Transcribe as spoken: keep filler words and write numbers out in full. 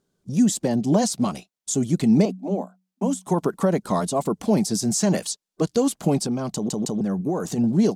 You spend less money, so you can make more. Most corporate credit cards offer points as incentives, but those points amount to little their worth in real